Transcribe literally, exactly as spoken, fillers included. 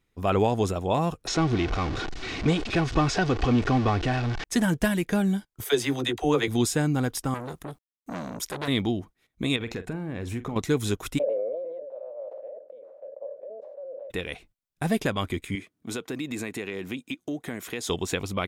valoir vos avoirs sans vous les prendre. Mais quand vous pensez à votre premier compte bancaire, tu sais, dans le temps à l'école, là, vous faisiez vos dépôts avec vos scènes dans la petite enveloppe. Là. Hum, c'était bien beau. Mais avec le temps, ce vieux compte-là vous a coûté intérêt. Avec la banque Q, vous obtenez des intérêts élevés et aucun frais sur vos services bancaires.